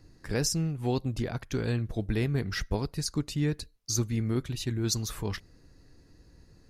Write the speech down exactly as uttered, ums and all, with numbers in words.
Kongressen wurden die aktuellen Probleme im Sport diskutiert sowie mögliche Lösungsvorschläge.